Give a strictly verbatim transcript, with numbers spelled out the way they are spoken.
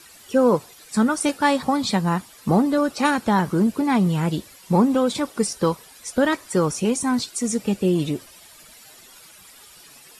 今日、その世界本社がモンローチャーター軍区内にあり、モンローショックスとストラッツを生産し続けている。